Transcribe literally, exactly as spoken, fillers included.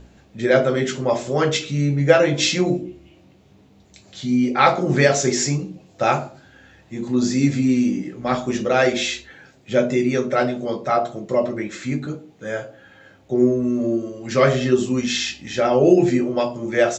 diretamente com uma fonte que me garantiu que há conversas sim, tá? Inclusive, Marcos Braz já teria entrado em contato com o próprio Benfica, né? Com o Jorge Jesus já houve uma conversa